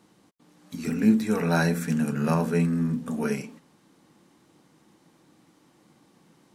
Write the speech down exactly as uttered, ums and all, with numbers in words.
You lived your life in a loving way.